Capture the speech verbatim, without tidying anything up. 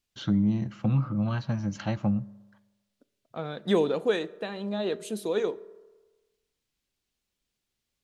属于缝合吗？算是裁缝？呃，有的会，但应该也不是所有。